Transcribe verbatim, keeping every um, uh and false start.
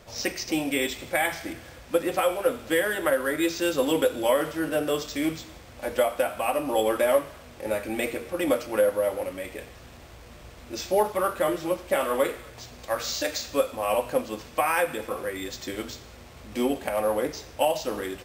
sixteen gauge capacity. But if I want to vary my radiuses a little bit larger than those tubes, I drop that bottom roller down and I can make it pretty much whatever I want to make it. This four footer comes with counterweight. Our six foot model comes with five different radius tubes, dual counterweights, also rated